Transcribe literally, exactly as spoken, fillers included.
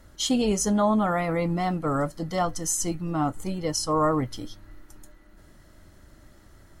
She is an honorary member of the Delta Sigma Theta sorority.